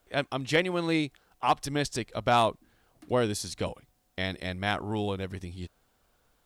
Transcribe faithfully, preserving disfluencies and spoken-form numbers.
I'm genuinely optimistic about where this is going and, and Matt Rule and everything he